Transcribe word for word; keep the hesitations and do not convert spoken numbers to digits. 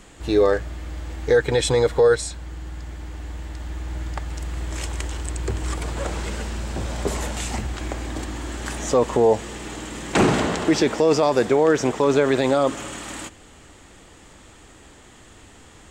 your air conditioning, of course. So cool. We should close all the doors and close everything up.